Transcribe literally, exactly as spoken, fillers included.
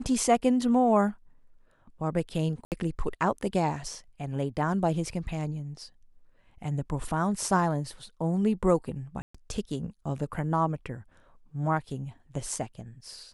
twenty seconds more. Barbicane quickly put out the gas and lay down by his companions, and the profound silence was only broken by the ticking of the chronometer marking the seconds.